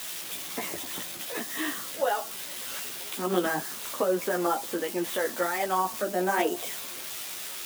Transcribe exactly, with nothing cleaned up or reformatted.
Well, I'm going to close them up so they can start drying off for the night.